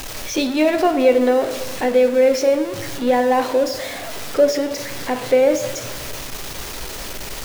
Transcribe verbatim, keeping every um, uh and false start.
Siguió el gobierno a Debrecen y a Lajos, Kossuth, a Pest